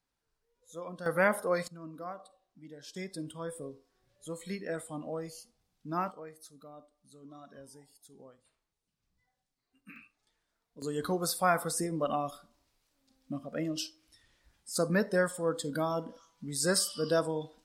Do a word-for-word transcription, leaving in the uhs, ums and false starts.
So unterwerft euch nun Gott, widersteht dem Teufel, so flieht er von euch. Naht euch zu Gott, so naht er sich zu euch. Also Jakobus vier, Vers sieben und acht, noch auf Englisch. Submit therefore to God, resist the devil,